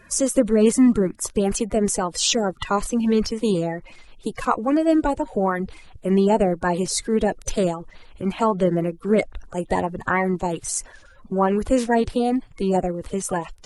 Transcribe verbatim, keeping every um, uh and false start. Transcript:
As the brazen brutes fancied themselves sure of tossing him into the air, he caught one of them by the horn and the other by his screwed-up tail, and held them in a grip like that of an iron vice, one with his right hand, the other with his left.